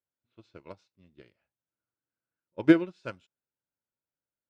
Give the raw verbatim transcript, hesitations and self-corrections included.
co se vlastně děje. Objevil jsem